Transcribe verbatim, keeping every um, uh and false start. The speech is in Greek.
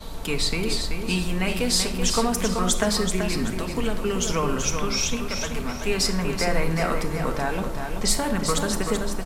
Και εσείς, οι γυναίκες, βρισκόμαστε μπροστά σε διλήμματα. Ο πολλαπλός ρόλος τους, είτε επαγγελματίες, είναι μητέρα, είναι οτιδήποτε άλλο, τις φέρνει μπροστά σε τέτοια